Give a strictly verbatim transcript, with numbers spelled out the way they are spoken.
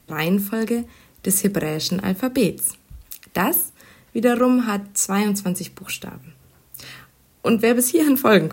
Reihenfolge des hebräischen Alphabets. Das wiederum hat zweiundzwanzig Buchstaben. Und wer bis hierhin folgen